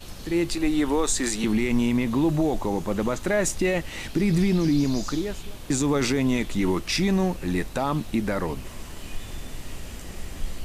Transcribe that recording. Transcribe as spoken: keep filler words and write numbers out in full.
Встретили его с изъявлениями глубокого подобострастия, придвинули ему кресло из уважения к его чину, летам и дороге.